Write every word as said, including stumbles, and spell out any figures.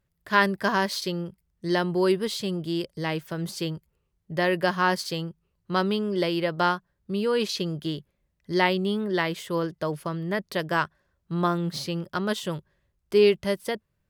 ꯈꯥꯟꯀꯥꯍꯁꯤꯡ, ꯂꯝꯕꯣꯏꯕꯁꯤꯡꯒꯤ ꯂꯥꯏꯐꯝꯁꯤꯡ, ꯗꯔꯒꯥꯍꯁꯤꯡ, ꯃꯃꯤꯡ ꯂꯩꯔꯕ ꯃꯤꯑꯣꯏꯁꯤꯡꯒꯤ ꯂꯥꯏꯅꯤꯡ ꯂꯥꯏꯁꯣꯜ ꯇꯧꯐꯝ ꯅꯠꯇ꯭ꯔꯒ ꯃꯪꯁꯤꯡ ꯑꯃꯁꯨꯡ ꯇꯤꯔꯊ ꯆꯠ